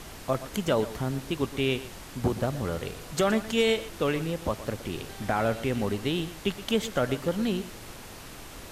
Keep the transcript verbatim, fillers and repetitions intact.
अटकी जाउथांती गोटे बुदा मूଳରେ जड़े किए तोली निए पत्रटीए डालटीए मोड़ी दे टिके स्टडी करनी